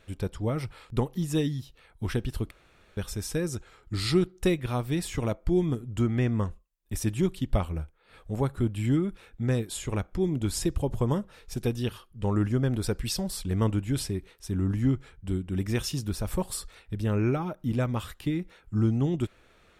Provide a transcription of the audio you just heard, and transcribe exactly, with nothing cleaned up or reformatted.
du tatouage. Dans Isaïe, au chapitre verset seize, « Je t'ai gravé sur la paume de mes mains ». Et c'est Dieu qui parle. On voit que Dieu met sur la paume de ses propres mains, c'est-à-dire dans le lieu même de sa puissance, les mains de Dieu c'est, c'est le lieu de, de l'exercice de sa force, et bien là il a marqué le nom de